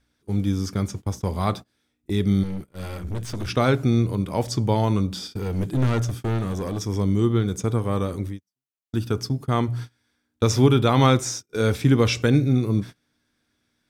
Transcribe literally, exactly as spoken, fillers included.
um dieses ganze Pastorat eben äh, mitzugestalten und aufzubauen und äh, mit Inhalt zu füllen, also alles, was an Möbeln et cetera da irgendwie dazu kam. Das wurde damals äh, viel über Spenden und